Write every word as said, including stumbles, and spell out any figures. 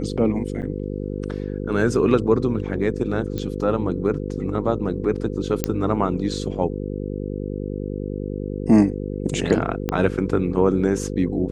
بالنسبه لهم، فاهم؟ انا عايز اقول لك برضو من الحاجات اللي انا اكتشفتها لما كبرت، ان انا بعد ما كبرت اكتشفت ان انا ما عنديش صحاب. امم مشكله. يعني عارف انت ان هو الناس بيبقوا